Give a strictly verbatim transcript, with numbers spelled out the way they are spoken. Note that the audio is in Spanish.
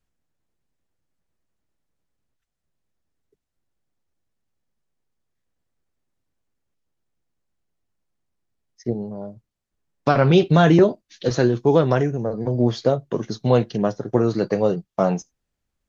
Sí, no. Para mí, Mario es el juego de Mario que más me gusta porque es como el que más recuerdos le tengo de infancia.